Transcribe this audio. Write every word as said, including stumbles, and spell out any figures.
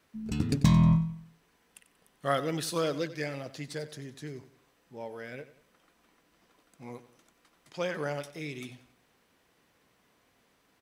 All right, let me slow that lick down, and I'll teach that to you too while we're at it. We'll play it around eighty.